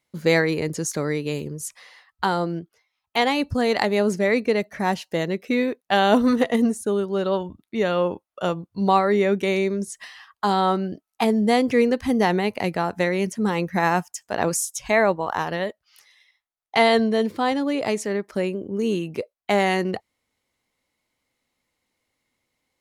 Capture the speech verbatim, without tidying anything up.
very into story games. Um, and I played, I mean, I was very good at Crash Bandicoot um, and silly little, you know, uh, Mario games. Um, and then during the pandemic, I got very into Minecraft, but I was terrible at it. And then finally, I started playing League. And